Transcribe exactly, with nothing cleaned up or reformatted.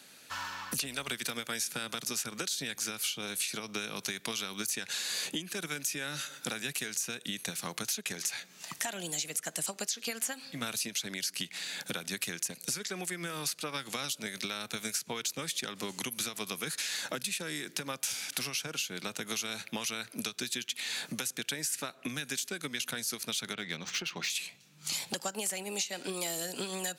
Dzień dobry, witamy Państwa bardzo serdecznie. Jak zawsze w środę o tej porze audycja Interwencja Radia Kielce i T V P trzy Kielce. Karolina Ziwiecka, T V P trzy Kielce. I Marcin Przemirski, Radio Kielce. Zwykle mówimy o sprawach ważnych dla pewnych społeczności albo grup zawodowych, a dzisiaj temat dużo szerszy, dlatego że może dotyczyć bezpieczeństwa medycznego mieszkańców naszego regionu w przyszłości. Dokładnie zajmiemy się